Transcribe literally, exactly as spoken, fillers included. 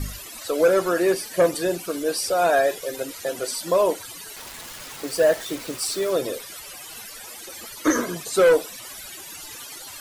So whatever it is comes in from this side, and the, and the smoke is actually concealing it. So